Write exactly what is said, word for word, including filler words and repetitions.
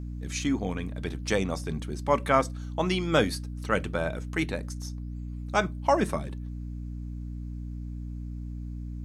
of shoehorning a bit of Jane Austen into his podcast on the most threadbare of pretexts. I'm horrified.